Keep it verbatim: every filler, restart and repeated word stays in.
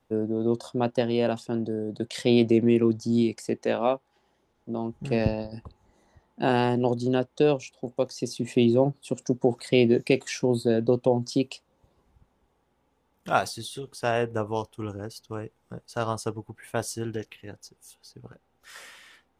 de, de, d'autres matériels afin de, de créer des mélodies, et cetera. Donc, mmh. euh, un ordinateur, je ne trouve pas que c'est suffisant, surtout pour créer de, quelque chose d'authentique. Ah, c'est sûr que ça aide d'avoir tout le reste, ouais. ouais. Ça rend ça beaucoup plus facile d'être créatif, c'est vrai.